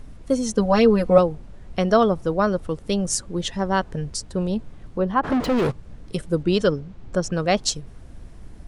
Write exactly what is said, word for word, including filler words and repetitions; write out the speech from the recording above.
This is the way we grow, and all of the wonderful things which have happened to me will happen to you if the beetle does not get you.